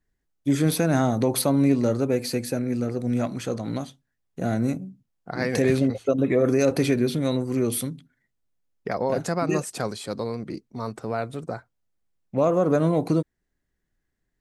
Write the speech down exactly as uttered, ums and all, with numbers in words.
Düşünsene ha, doksanlı yıllarda belki seksenli yıllarda bunu yapmış adamlar. Yani Aynen. televizyon ekranındaki ördeği ateş ediyorsun ve onu vuruyorsun. Ya o Ya bir acaba de nasıl çalışıyordu? Onun bir mantığı vardır da. var var, ben onu okudum.